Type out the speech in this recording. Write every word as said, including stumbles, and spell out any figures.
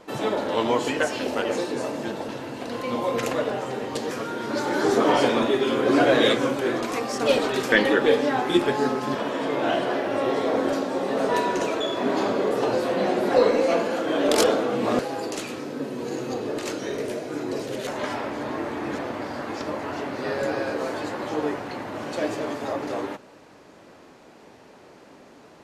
One more for you. Thank you.